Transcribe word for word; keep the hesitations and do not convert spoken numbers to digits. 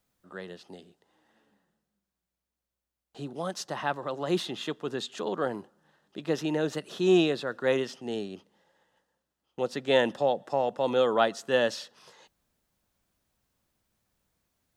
greatest need. He wants to have a relationship with his children because he knows that he is our greatest need. Once again, Paul, Paul, Paul Miller writes this.